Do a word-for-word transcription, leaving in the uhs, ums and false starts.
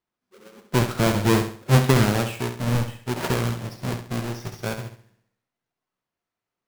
خودخنده اون که همش رو کنم چطور کنم اسمت میرسه سرم